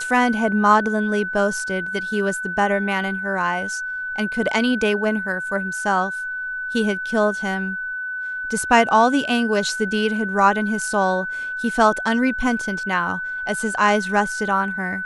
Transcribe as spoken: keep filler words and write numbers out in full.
friend had maudlinly boasted that he was the better man in her eyes, and could any day win her for himself, he had killed him. Despite all the anguish the deed had wrought in his soul, he felt unrepentant now as his eyes rested on her.